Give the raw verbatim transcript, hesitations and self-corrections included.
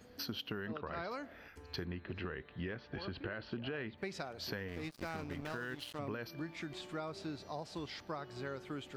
Sister in Hello, Christ, Tyler. Tanika Drake. Yes, this is Pastor Jay Space Odyssey, saying, based on the melody from blessed. Richard Strauss's Also Sprach Zarathustra.